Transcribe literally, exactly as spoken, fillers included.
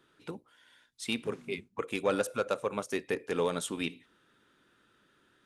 ¿sí? Porque, porque igual las plataformas te, te, te lo van a subir.